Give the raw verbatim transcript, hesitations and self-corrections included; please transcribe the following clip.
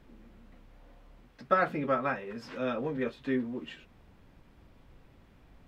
the bad thing about that is uh, I won't be able to do which